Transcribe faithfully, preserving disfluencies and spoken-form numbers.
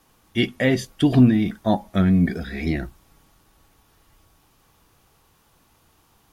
Et est-ce tourné en ung rien